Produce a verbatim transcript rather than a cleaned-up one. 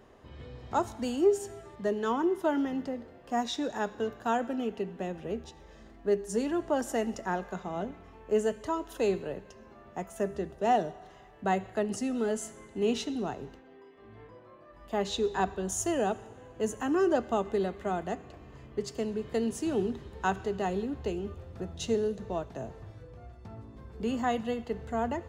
Of these, the non-fermented cashew apple carbonated beverage with zero percent alcohol is a top favorite, accepted well by consumers nationwide. Cashew apple syrup is another popular product which can be consumed after diluting with chilled water. Dehydrated product